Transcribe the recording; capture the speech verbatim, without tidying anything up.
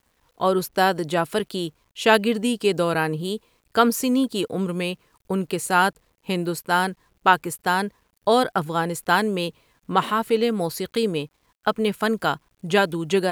اور استاد جعفر کی شاگردی کے دوران ہی کم سنی کی عمر میں ان کے ساتھ ہندوستان، پاکستان اور افغانستان میں محافل موسیقی میں اپنے فن کا جادو جگا